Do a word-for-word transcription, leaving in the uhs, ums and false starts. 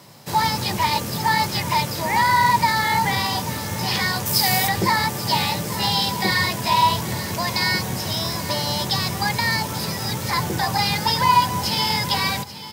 Point your pet, point your pet to run away, to help turtle talk and save the day. We're not too big and we're not too tough, but when we work together.